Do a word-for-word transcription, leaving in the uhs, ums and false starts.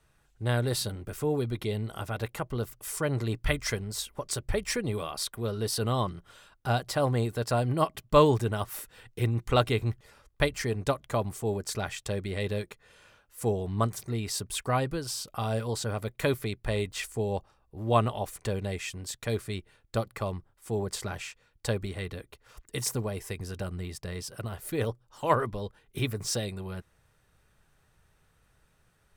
Now listen, before we begin, I've had a couple of friendly patrons. What's a patron, you ask? Well, listen on. Uh, tell me that I'm not bold enough in plugging patreon.com forward slash Toby Hadoke for monthly subscribers. I also have a Ko-fi page for one-off donations, ko-fi.com forward slash Toby Hadoke. It's the way things are done these days, and I feel horrible even saying the word.